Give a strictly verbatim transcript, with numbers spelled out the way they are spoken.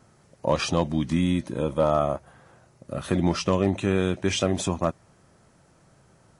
آشنا بودید و خیلی مشتاقیم که بشنویم صحبت.